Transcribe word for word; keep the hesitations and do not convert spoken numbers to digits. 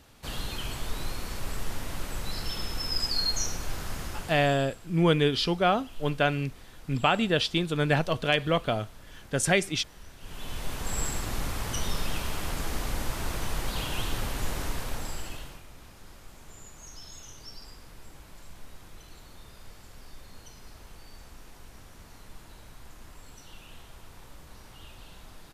Äh, nur eine Sugar und dann ein Buddy da stehen, sondern der hat auch drei Blocker. Das heißt, ich...